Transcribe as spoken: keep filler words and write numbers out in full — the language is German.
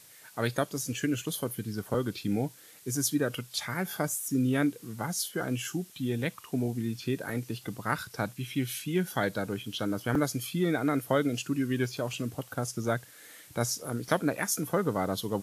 Aber ich glaube, das ist ein schönes Schlusswort für diese Folge, Timo. Es ist wieder total faszinierend, was für einen Schub die Elektromobilität eigentlich gebracht hat, wie viel Vielfalt dadurch entstanden ist. Wir haben das in vielen anderen Folgen in Studiovideos hier auch schon im Podcast gesagt, dass, ähm, ich glaube in der ersten Folge war das sogar,